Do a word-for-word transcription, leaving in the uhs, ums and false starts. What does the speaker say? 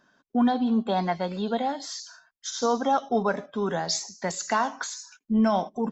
Una vintena de llibres sobre obertures d'escacs no ortodoxes.